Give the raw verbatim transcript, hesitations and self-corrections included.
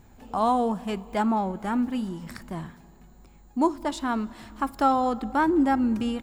آه دمادم ریخته. محتشم هفتاد بندم بی